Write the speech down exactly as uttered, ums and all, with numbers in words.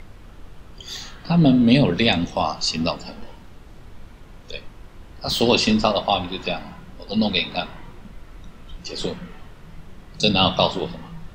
他们没有量化心脏参谋，对，他所有心脏的画面就这样，我都弄给你看，结束。这哪有告诉我什么？